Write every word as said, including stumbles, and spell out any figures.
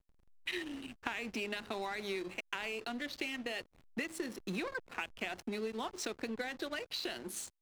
Hi, Dina. How are you? I understand that this is your podcast, newly launched, so congratulations.